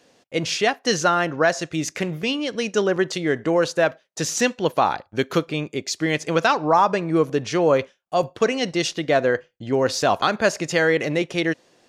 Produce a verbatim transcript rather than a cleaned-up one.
and chef-designed recipes conveniently delivered to your doorstep to simplify the cooking experience and without robbing you of the joy of putting a dish together yourself. I'm Pescatarian, and they cater